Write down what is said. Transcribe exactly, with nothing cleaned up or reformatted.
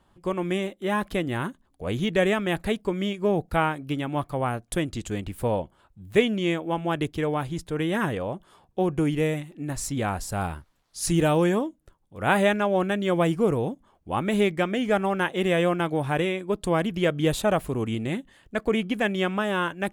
Economy ya Kenya kwa ihinda rĩa mĩaka ikũmi gũka nginya mwaka wa twenty twenty-four thĩinĩ wa mwandĩkĩre wa history yayo ũndũire na siasa. Cira ũyũ ũraheana wonania wa igũrũ wa mĩhĩnga mĩigana ũna ĩrĩa yonagwo harĩ gũtwarithia biacara bũrũri-inĩ na kũringithania maya na